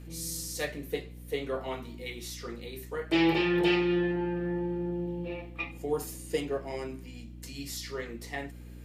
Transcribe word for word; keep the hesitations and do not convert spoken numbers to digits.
second fi finger on the A string eighth fret, fourth finger on the D string tenth,